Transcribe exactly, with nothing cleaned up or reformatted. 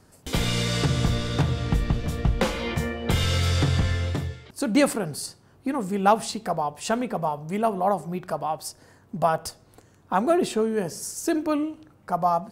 So dear friends, you know, we love shish kebab, shami kebab, we love a lot of meat kebabs, but I'm going to show you a simple kebab